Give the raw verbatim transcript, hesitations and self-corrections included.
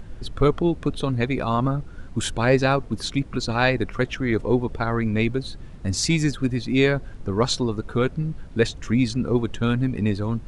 As Purple puts on heavy armor, who spies out with sleepless eye the treachery of overpowering neighbors, and seizes with his ear the rustle of the curtain, lest treason overturn him in his own